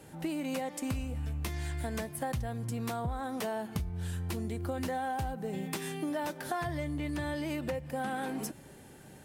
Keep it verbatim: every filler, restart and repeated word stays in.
Piriati anatata mtima wanga kundikondabe ngakale ndinalibe kantu